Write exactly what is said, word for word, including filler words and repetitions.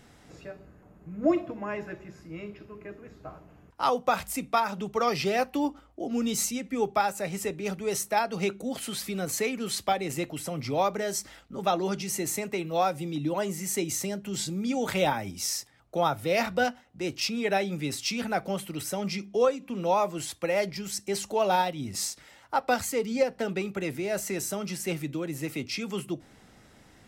muito mais eficiente do que a do Estado. Ao participar do projeto, o município passa a receber do Estado recursos financeiros para execução de obras no valor de sessenta e nove milhões e seiscentos mil reais. Com a verba, Betim irá investir na construção de oito novos prédios escolares. A parceria também prevê a cessão de servidores efetivos do